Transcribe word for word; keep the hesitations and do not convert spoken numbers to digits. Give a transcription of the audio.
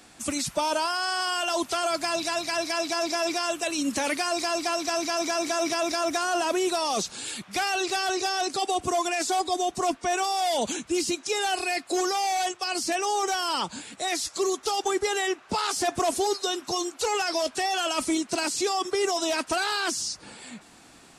Dispara Lautaro, gal, gal, gal, gal, gal, gal, gal del Inter, gal, gal, gal, gal, gal, gal, gal, gal, gal, gal, amigos, gal, gal, gal, cómo progresó, cómo prosperó, ni siquiera reculó el Barcelona, escrutó muy bien el pase profundo, encontró la gotera, la filtración vino de atrás.